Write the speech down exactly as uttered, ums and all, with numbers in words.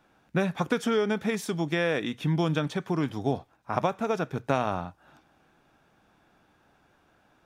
네, 박대초 의원은 페이스북에 이 김 부원장 체포를 두고 아바타가 잡혔다.